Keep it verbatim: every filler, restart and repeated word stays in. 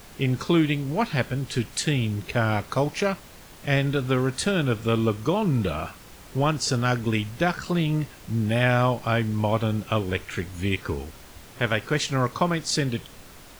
including what happened to teen car culture and the return of the Lagonda, once an ugly duckling, now a modern electric vehicle. Have a question or a comment, send it